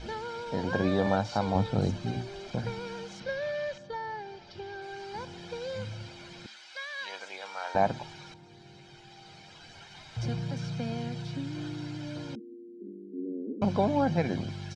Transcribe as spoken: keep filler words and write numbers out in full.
el río más famoso de Egipto. El río más largo. ¿Cómo va a ser el